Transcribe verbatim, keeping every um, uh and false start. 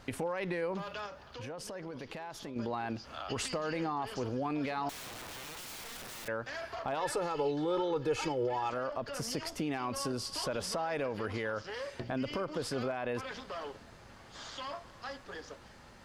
Before I do, just like with the casting blend, we're starting off with one gallon. I also have a little additional water, up to sixteen ounces, set aside over here, and the purpose of that is